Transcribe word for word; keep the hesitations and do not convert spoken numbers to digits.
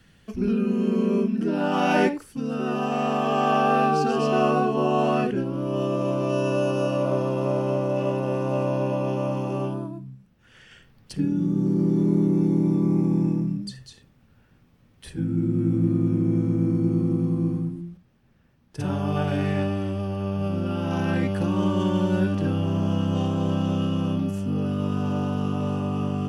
bloomed like flowers of autumn, doomed to die like autumn flowers.